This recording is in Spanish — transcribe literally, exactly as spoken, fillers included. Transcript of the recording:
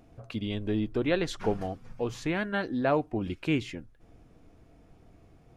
adquiriendo editoriales como Oceana Law Publications.